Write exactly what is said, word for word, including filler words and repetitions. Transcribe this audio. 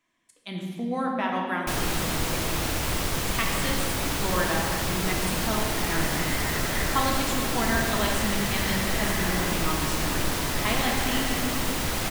in four battleground states: Texas, Florida, New Mexico, and Arizona. Politics reporter Alexa McCammon has been working on this story. Hi, Alexi.